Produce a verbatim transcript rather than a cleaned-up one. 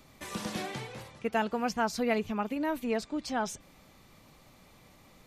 ¿Qué tal? ¿Cómo estás? Soy Alicia Martínez y escuchas